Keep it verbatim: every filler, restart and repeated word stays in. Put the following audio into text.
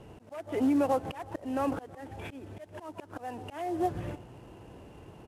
Vote numéro quatre, nombre d'inscrits sept cent quatre-vingt-quinze.